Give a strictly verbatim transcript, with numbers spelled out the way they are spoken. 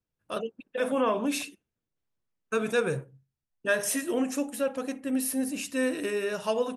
Adam bir telefon almış. Tabii tabii. Yani siz onu çok güzel paketlemişsiniz. İşte e, havalı